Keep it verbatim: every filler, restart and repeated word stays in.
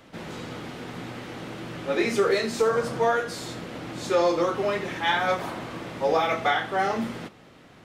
Now these are in-service parts, so they're going to have a lot of background.